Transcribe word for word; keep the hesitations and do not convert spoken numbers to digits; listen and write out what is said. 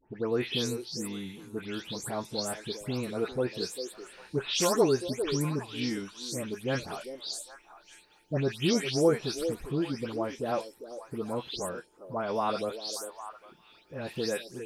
the Galatians, the, the Jerusalem Council in Acts fifteen, and other places, the struggle is between the Jews and the Gentiles. And the Jewish voice has completely been wiped out, for the most part, by a lot of us. And I say that